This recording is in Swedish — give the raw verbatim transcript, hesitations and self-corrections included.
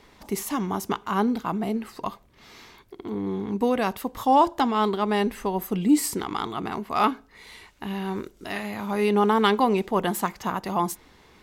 tillsammans med andra människor. Mm, både att få prata med andra människor och få lyssna med andra människor. Jag har ju någon annan gång i podden sagt här att jag har en